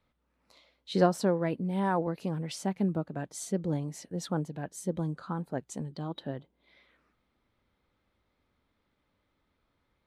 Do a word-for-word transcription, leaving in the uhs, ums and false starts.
She's also right now working on her second book about siblings. This one's about sibling conflicts in adulthood.